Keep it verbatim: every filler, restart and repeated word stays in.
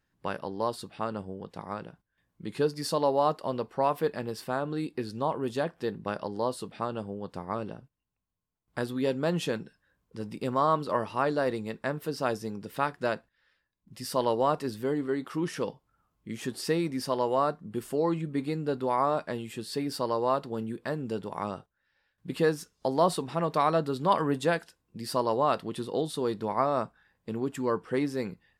by Allah subhanahu wa ta'ala. Because the salawat on the Prophet and his family is not rejected by Allah subhanahu wa ta'ala. As we had mentioned, that the Imams are highlighting and emphasizing the fact that the salawat is very very crucial. You should say the salawat before you begin the dua, and you should say salawat when you end the dua. Because Allah subhanahu wa ta'ala does not reject the salawat, which is also a dua in which you are praising